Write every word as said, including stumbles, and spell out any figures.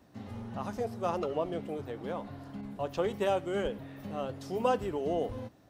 학생 수가 한 오만 명 정도 되고요. 어, 저희 대학을 어, 두 마디로